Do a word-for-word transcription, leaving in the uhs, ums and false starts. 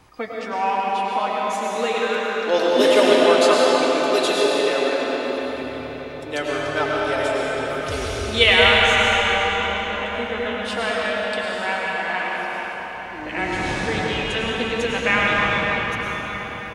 Quick draw, which you're probably going to see later. Well, the glitch only works on the glitches only never, never not with the actual arcade. Yeah, I think we're going to try to get around that. The actual free games. I don't think it's in the bounty.